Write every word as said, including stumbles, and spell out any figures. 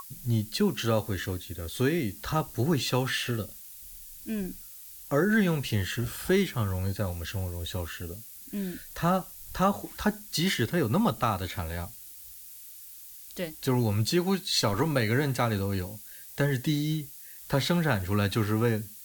你就知道会收集的，所以它不会消失的。嗯，而日用品是非常容易在我们生活中消失的。嗯，它它它即使它有那么大的产量，对，就是我们几乎小时候每个人家里都有，但是第一，它生产出来就是为